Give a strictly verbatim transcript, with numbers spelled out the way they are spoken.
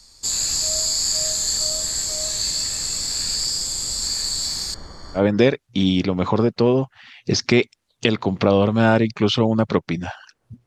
A vender y lo mejor de todo es que el comprador me va a dar incluso una propina.